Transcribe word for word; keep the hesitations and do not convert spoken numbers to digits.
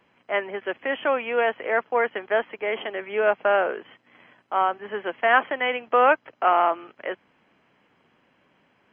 and his official U S Air Force investigation of U F Os. Um, this is a fascinating book. Um, it's